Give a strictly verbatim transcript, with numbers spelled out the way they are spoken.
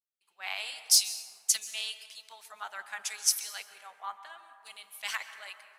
way to to make people from other countries feel like we don't want them, when in fact, like,